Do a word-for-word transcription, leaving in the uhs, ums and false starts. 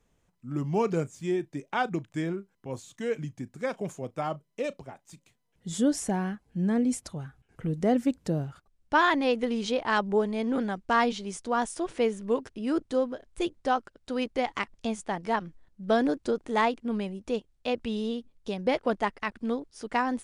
Le monde entier te adopté parce que il était très confortable et pratique. Josa dans l'histoire. Claudel Victor. Pas négliger abonner nous dans page l'histoire sur Facebook, YouTube, TikTok, Twitter et Instagram. Bon nous tout like nous mériter. Et puis, qu'un bel contact avec nous sur quarante